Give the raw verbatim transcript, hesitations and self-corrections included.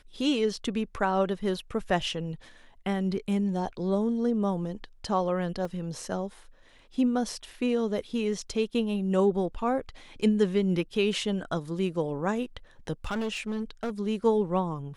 He is to be proud of his profession, and in that lonely moment, tolerant of himself, he must feel that he is taking a noble part in the vindication of legal right, the punishment of legal wrong.